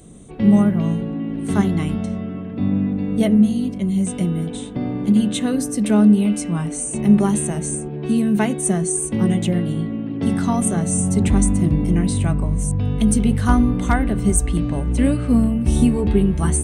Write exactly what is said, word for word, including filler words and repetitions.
mortal, finite, yet made in his image, and he chose to draw near to us and bless us. He invites us on a journey. He calls us to trust him in our struggles and to become part of his people, through whom he will bring blessing.